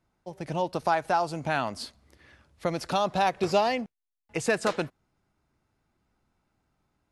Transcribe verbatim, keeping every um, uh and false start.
that can hold up to five thousand pounds. From its compact design, it sets up in